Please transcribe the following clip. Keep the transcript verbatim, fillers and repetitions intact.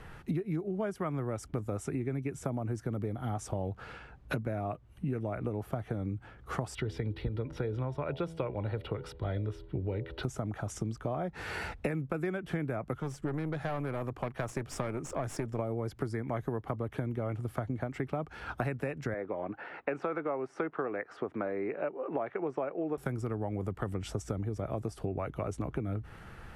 You, you always run the risk with this that you're going to get someone who's going to be an asshole about your like little fucking cross-dressing tendencies, and I was like, I just don't want to have to explain this wig to some customs guy. And but then it turned out, because remember how in that other podcast episode it's, I said that I always present like a Republican going to the fucking country club? I had that drag on, and so the guy was super relaxed with me. It, like it was like all the things that are wrong with the privilege system. He was like, oh, this tall white guy's not going to